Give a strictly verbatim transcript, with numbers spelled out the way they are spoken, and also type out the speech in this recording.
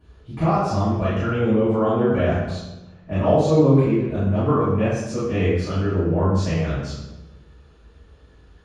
He caught some by turning them over on their backs, and also located a number of nests of eggs under the warm sands.